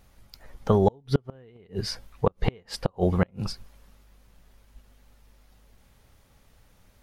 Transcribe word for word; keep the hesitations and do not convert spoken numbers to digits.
The lobes of her ears were pierced to hold rings.